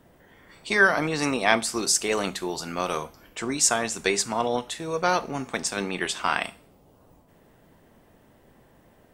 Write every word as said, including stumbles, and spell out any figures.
Here I'm using the absolute scaling tools in Modo to resize the base model to about one point seven meters high.